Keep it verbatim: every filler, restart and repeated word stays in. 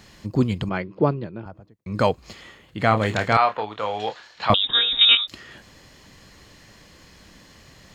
官員同埋軍人咧係發出警告。而家為大家報道頭。